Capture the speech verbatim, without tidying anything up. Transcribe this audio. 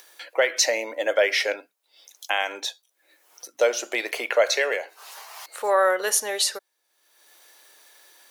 Great team, innovation, and those would be the key criteria. For listeners who